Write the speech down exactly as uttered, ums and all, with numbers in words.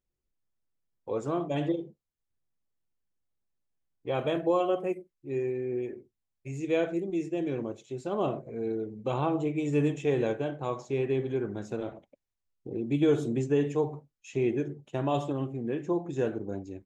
O zaman bence ya ben bu arada pek e, dizi veya film izlemiyorum açıkçası ama e, daha önceki izlediğim şeylerden tavsiye edebilirim. Mesela e, biliyorsun bizde çok şeydir. Kemal Sunal'ın filmleri çok güzeldir bence.